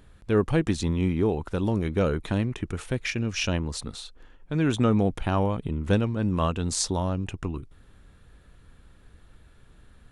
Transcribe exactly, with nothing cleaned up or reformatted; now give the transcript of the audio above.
There are papers in New York that long ago came to perfection of shamelessness, and there is no more power in venom and mud and slime to pollute.